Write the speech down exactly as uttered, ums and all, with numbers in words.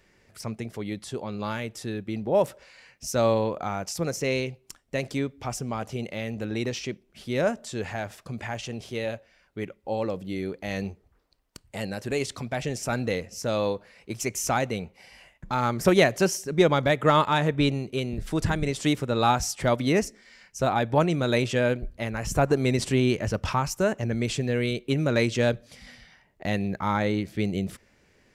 something for you to online to be involved. So I uh, just want to say thank you, Pastor Martin, and the leadership here to have compassion here with all of you. And and uh, today is Compassion Sunday, so it's exciting. Um, so yeah, just a bit of my background. I have been in full-time ministry for the last twelve years. So I born in Malaysia, and I started ministry as a pastor and a missionary in Malaysia. And I've been in